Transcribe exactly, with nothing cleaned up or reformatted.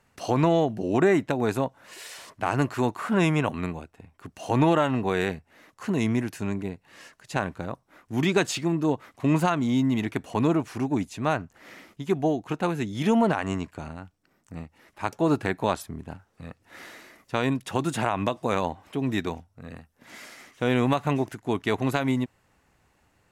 번호 뭐 오래 있다고 해서 나는 그거 큰 의미는 없는 것 같아. 그 번호라는 거에 큰 의미를 두는 게 그렇지 않을까요? 우리가 지금도 공삼이이 님 이렇게 번호를 부르고 있지만 이게 뭐 그렇다고 해서 이름은 아니니까 네, 바꿔도 될 것 같습니다. 네. 저희는 저도 잘 안 바꿔요. 쫑디도. 네. 저희는 음악 한 곡 듣고 올게요. 공삼이이 님.